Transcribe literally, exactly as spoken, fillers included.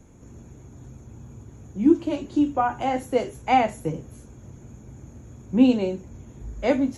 You can't keep our assets assets. Meaning, every